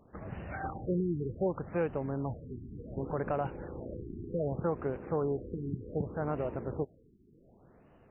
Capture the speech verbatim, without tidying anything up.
イーグル、フォーク強いと思いますし、これから、すごくそういうプレッシャーなどは多分